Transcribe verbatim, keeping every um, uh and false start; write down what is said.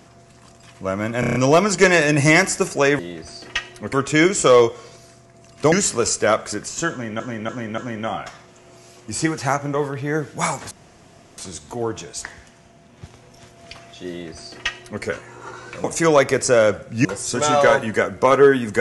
lemon, and the lemon's going to enhance the flavor. Jeez. Number two, so don't useless step because it's certainly not, not, not, not. You see what's happened over here? Wow, this is gorgeous. Jeez. Okay. I don't feel like it's a. You, so you got you got butter, you've got.